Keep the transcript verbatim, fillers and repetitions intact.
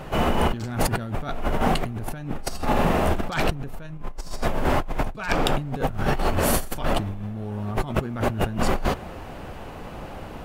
you're going to have to go back in defence, back in defence, back in the... Oh, you fucking moron, I can't put him back in defence.